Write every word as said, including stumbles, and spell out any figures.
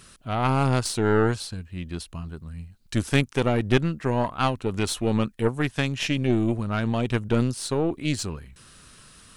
"Ah, sir," said he despondently, "to think that I didn't draw out of this woman everything she knew when I might have done so easily."